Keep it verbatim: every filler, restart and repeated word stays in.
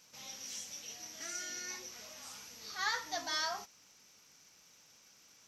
Um, how about